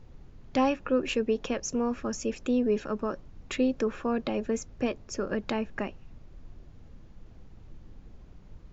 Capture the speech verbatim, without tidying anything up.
Dive groups should be kept small for safety, with about three to four divers paired to a dive guide.